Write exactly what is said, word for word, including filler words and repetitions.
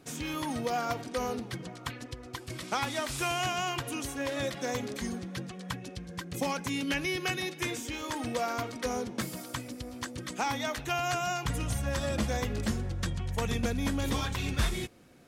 You have done. I have come to say thank you for the many, many things you have done. I have come to say thank you for the many, many, for the many